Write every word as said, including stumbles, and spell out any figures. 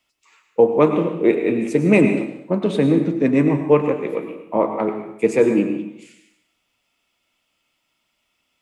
o cuánto, el segmento, cuántos segmentos tenemos por categoría, o, a ver, que sea dividido.